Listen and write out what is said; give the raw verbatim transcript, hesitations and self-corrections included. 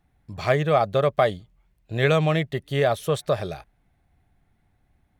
ଭାଇର ଆଦର ପାଇ, ନୀଳମଣି ଟିକିଏ ଆଶ୍ୱସ୍ତ ହେଲା ।